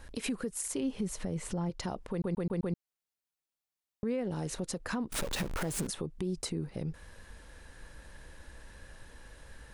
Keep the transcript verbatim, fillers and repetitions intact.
If you could see his face light up when, when, when, when, when realize what a comfort her presence would be to him.